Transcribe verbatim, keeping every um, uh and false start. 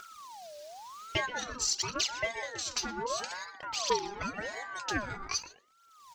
Stretch fast to